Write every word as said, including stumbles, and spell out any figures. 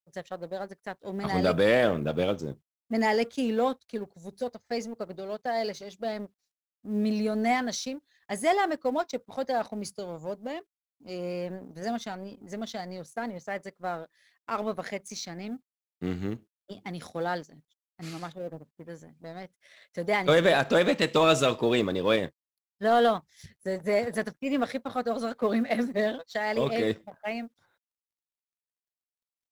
אפשר לדבר על זה קצת, או אנחנו נדבר, נדבר על זה. מנהלי קהילות, כאילו קבוצות הפייסבוק הגדולות האלה, שיש בהם מיליוני אנשים, אז אלה המקומות שפחות אנחנו מסתובבות בהם, וזה מה שאני, זה מה שאני עושה, אני עושה את זה כבר ארבע וחצי שנים, אני חולה על זה, אני ממש אוהבת את התפקיד הזה, באמת, אתה יודע, את אוהבת את אור הזרקורים, אני רואה. לא, לא, זה התפקיד עם הכי פחות אור זרקורים ever, שהיה לי ever בחיים.